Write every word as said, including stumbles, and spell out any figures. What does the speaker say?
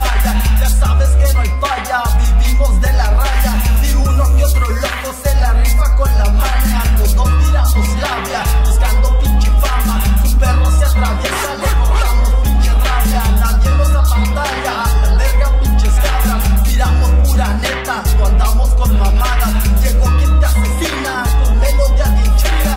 falla. Ya sabes que no hay falla, vivimos de la raya. Y uno que otro loco se la rifa con la maña. Todos tiramos labia, buscando pinche fama. Un perro se atraviesa, le cortamos pinche rabia. Nadie nos apantalla, a la verga pinches cabras. Tiramos pura neta, no andamos con mamadas. Llegó quien te asesina con melodía bien chida.